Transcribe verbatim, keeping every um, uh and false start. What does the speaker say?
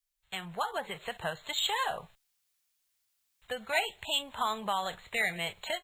And what was it supposed to show? The Great Ping Pong Ball Experiment took